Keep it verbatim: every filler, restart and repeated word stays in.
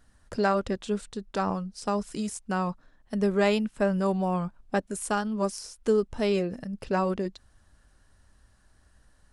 Cloud had drifted down southeast now, and the rain fell no more, but the sun was still pale and clouded.